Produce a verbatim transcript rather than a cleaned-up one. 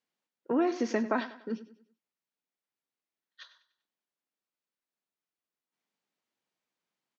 Ouais, c'est sympa.